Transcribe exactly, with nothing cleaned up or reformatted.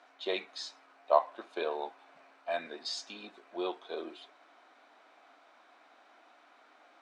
Jakes, Doctor Phil, and the Steve Wilkos